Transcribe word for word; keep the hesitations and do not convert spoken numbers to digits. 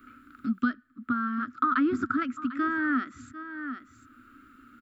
But, but, oh, I used to collect stickers.